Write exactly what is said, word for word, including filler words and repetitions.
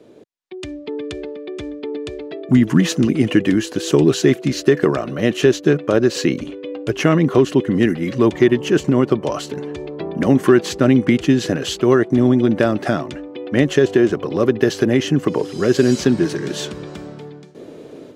We've recently introduced the Solar Safety Stick around Manchester by the Sea, a charming coastal community located just north of Boston. Known for its stunning beaches and historic New England downtown, Manchester is a beloved destination for both residents and visitors.